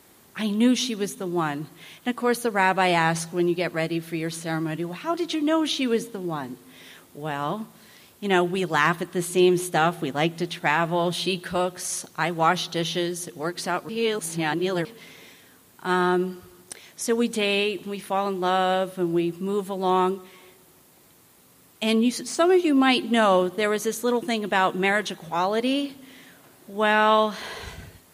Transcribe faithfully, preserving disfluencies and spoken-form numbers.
I knew she was the one. And of course, the rabbi asked when you get ready for your ceremony, well, how did you know she was the one? Well, you know, we laugh at the same stuff. We like to travel. She cooks. I wash dishes. It works out real. Um, so we date, we fall in love, and we move along. And you, some of you might know there was this little thing about marriage equality. Well,